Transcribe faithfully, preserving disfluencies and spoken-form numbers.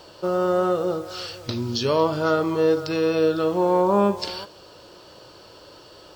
اینجا همه دل ها